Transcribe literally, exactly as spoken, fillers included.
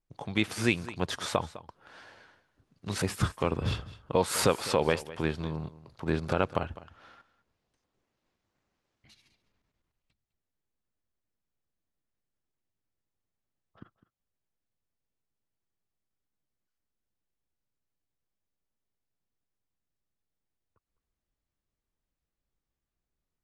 Com um bifezinho, com uma discussão. Não sei se te recordas. Ou se sou- soubeste, podias não, podias não estar a par.